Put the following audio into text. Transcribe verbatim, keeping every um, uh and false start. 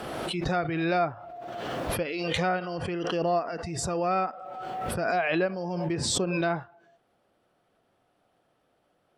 كتاب الله فإن كانوا في القراءة سواء فأعلمهم بالسنة